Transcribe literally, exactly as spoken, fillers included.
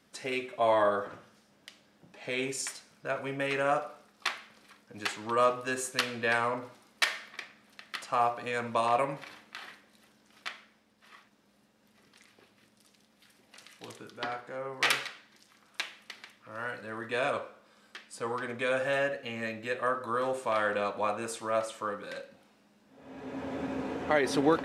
take our paste that we made up and just rub this thing down, top and bottom. Flip it back over. Alright, there we go. So we're going to go ahead and get our grill fired up while this rests for a bit. Alright, so we're